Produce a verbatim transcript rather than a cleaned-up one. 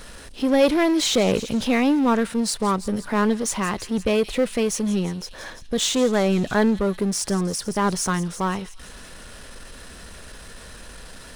He laid her in the shade, and carrying water from the swamp in the crown of his hat, he bathed her face and hands, but she lay in unbroken stillness without a sign of life.